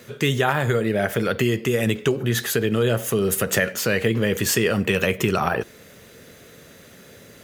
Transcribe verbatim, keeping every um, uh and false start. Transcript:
Det jeg har hørt i hvert fald, og det, det er anekdotisk, så det er noget, jeg har fået fortalt, så jeg kan ikke verificere, om det er rigtigt eller ej.